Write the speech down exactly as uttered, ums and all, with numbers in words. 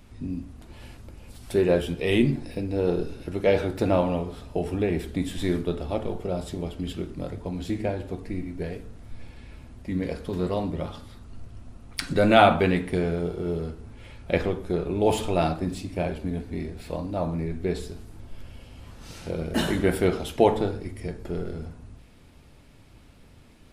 In tweeduizend één en uh, heb ik eigenlijk ternauwernood overleefd. Niet zozeer omdat de hartoperatie was mislukt, maar er kwam een ziekenhuisbacterie bij die me echt tot de rand bracht. Daarna ben ik uh, uh, eigenlijk uh, losgelaten in het ziekenhuis min of meer van, nou meneer het beste. Uh, ik ben veel gaan sporten, ik heb uh,